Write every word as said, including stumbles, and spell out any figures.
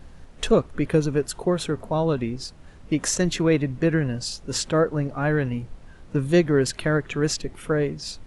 took because of its coarser qualities, the accentuated bitterness, the startling irony, the vigorous characteristic phrase.